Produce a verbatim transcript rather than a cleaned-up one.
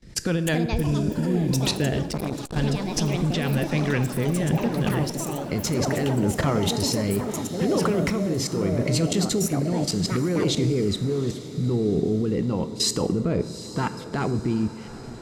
It's got an open wound there to kind of someone jam their finger into. Yeah, definitely. It takes an element of courage to say, you're not going to cover this story because you're just talking nonsense. The real issue here is, will this law or will it not stop the boat? That that would be